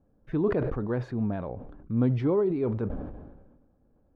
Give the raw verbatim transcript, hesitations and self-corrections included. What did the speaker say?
If you look at progressive metal, majority of the